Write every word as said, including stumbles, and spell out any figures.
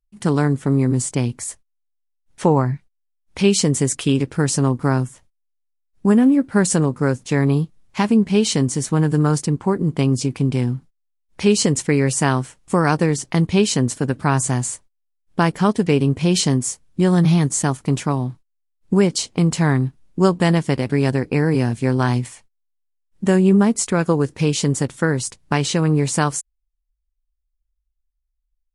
to learn from your mistakes. four. Patience is key to personal growth. When on your personal growth journey, having patience is one of the most important things you can do. Patience for yourself, for others, and patience for the process. By cultivating patience, you'll enhance self-control, which, in turn, will benefit every other area of your life. Though you might struggle with patience at first, by showing yourself